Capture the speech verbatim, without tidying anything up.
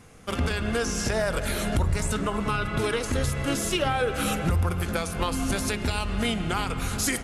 Pertenecer, porque esto es normal, tú eres especial. No permitas más ese caminar. Si